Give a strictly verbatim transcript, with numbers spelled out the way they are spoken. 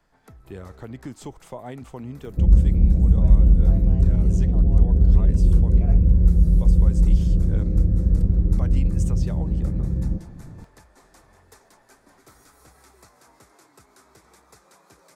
Der Karnickelzuchtverein von Hintertupfingen oder ähm, der Sängerchorkreis von was weiß ich, ähm, bei denen ist das ja auch nicht anders.